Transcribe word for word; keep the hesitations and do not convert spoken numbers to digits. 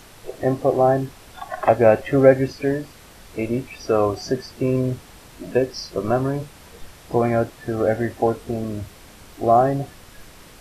input line. I've got two registers, eight each, so sixteen bits of memory going out to every fourteen line.